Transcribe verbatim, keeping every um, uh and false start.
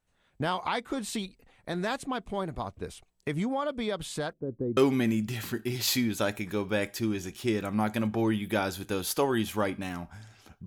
Now, I could see, and that's my point about this. If you want to be upset that they... So many different issues I could go back to as a kid. I'm not going to bore you guys with those stories right now.